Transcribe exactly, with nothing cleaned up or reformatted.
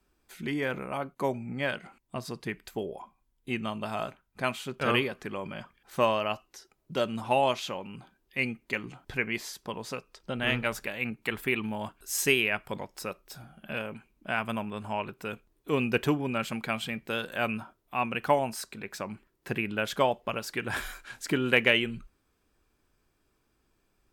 flera gånger. Alltså typ två innan det här. Kanske tre ja. till och med. För att den har sån enkel premiss på något sätt. Den är mm. en ganska enkel film att se på något sätt. Eh, även om den har lite undertoner som kanske inte en amerikansk liksom thrillerskapare skulle, skulle lägga in.